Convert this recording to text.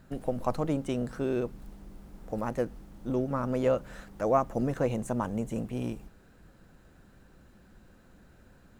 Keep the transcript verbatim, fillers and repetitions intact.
ผมขอโทษจริงๆคือผมอาจจะรู้มาไม่เยอะแต่ว่าผมไม่เคยเห็นสมันจริงๆพี่